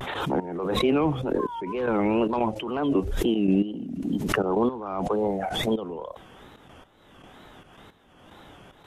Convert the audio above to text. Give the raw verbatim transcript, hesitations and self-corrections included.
Bueno, los vecinos eh, se quedan, nos vamos turnando y, y cada uno va pues haciéndolo